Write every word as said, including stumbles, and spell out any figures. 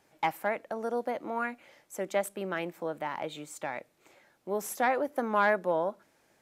effort a little bit more, so just be mindful of that as you start. We'll start with the marble.